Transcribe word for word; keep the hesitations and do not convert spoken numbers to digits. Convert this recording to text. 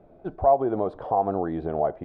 This is probably the most common reason why